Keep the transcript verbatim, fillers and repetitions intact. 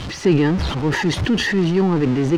Séguin refuse toute fusion avec des